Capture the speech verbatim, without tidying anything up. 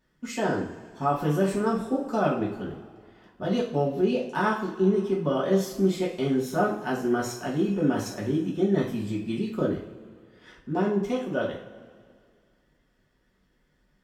خوشن، حافظه‌شون هم خوب کار میکنه، ولی قوه عقل اینه که باعث میشه انسان از مسئله به مسئله دیگه نتیجه گیری کنه. منطق داره.